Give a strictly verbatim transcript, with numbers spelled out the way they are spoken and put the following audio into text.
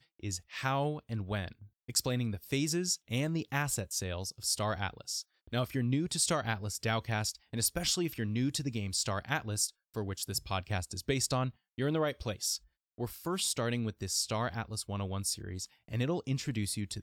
is how and when, explaining the phases and the asset sales of Star Atlas. Now, if you're new to Star Atlas Dowcast, and especially if you're new to the game Star Atlas, for which this podcast is based on, you're in the right place. We're first starting with this Star Atlas one oh one series, and it'll introduce you to